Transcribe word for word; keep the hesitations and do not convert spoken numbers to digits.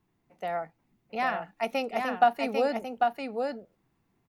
there. Yeah, there. I think yeah. I think Buffy I think, would. I think Buffy would